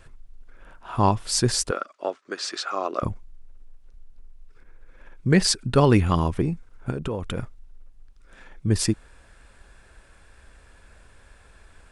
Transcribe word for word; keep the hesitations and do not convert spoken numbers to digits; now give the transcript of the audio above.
half-sister of Missus Harlowe. Miss Dolly Harvey, her daughter. Missy